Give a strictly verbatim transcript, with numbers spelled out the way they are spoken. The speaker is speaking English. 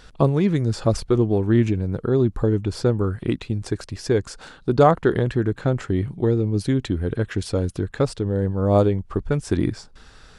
On leaving this hospitable region in the early part of December eighteen sixty-six, the doctor entered a country where the Mazutu had exercised their customary marauding propensities.